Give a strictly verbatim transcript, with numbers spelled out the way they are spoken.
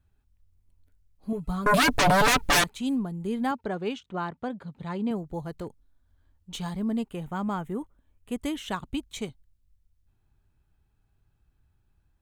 હું ભાંગી પડેલા પ્રાચીન મંદિરના પ્રવેશદ્વાર પર ગભરાઈને ઊભો હતો જ્યારે મને કહેવામાં આવ્યું કે તે શાપિત છે.